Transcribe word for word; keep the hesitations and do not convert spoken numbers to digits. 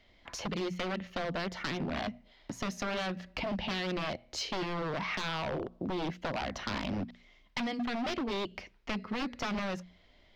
activities they would fill their time with. So sort of comparing it to how we fill our time. And then for midweek, the group demo is